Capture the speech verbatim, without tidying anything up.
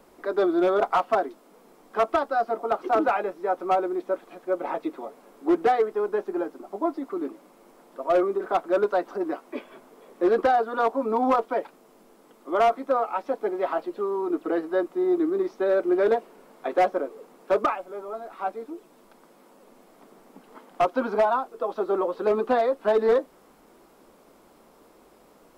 قدم زنبر عفاري كطات أسر كل خسارة على سجات مال منستر فتحت قبل حكيتوا قداي بتودي سجلتنا فقلت يكونني تقايم من الكاف قالت أيتخذها إذا أنت أزولكم نوفه براكيتو عشرة جزء حكيتوا البريزيدنتي المينستر نقله أيتأثر تبعث لذا حكيتوا أبتبز كنا توصل زلوا سلام انتهى فعليه